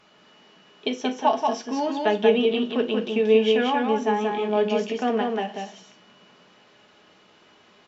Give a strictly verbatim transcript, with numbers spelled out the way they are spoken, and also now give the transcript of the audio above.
It supports the schools by giving input in curatorial design and logistical matters.